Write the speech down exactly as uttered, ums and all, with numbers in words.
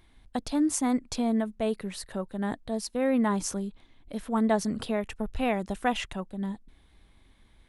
A ten cent tin of baker's coconut does very nicely if one doesn't care to prepare the fresh coconut.